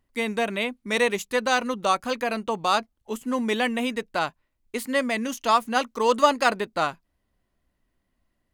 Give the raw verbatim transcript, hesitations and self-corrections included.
ਕੇਂਦਰ ਨੇ ਮੇਰੇ ਰਿਸ਼ਤੇਦਾਰ ਨੂੰ ਦਾਖ਼ਲ ਕਰਨ ਤੋਂ ਬਾਅਦ ਉਸ ਨੂੰ ਮਿਲਣ ਨਹੀਂ ਦਿੱਤਾ। ਇਸ ਨੇ ਮੈਨੂੰ ਸਟਾਫ ਨਾਲ ਕ੍ਰੋਧਵਾਨ ਕਰ ਦਿੱਤਾ।